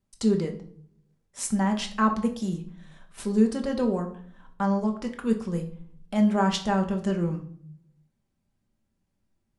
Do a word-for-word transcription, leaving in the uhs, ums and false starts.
stood, snatched up the key, flew to the door, unlocked it quickly, and rushed out of the room.